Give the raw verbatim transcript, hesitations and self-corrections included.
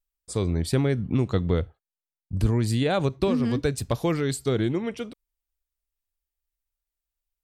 осознанный. Все мои, ну, как бы, друзья, вот тоже mm-hmm. вот эти похожие истории. Ну, мы что-то